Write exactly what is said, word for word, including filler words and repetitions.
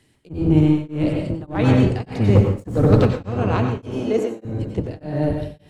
إن نوعية الأكل في درجات الحرارة العالية دي لازم تبقى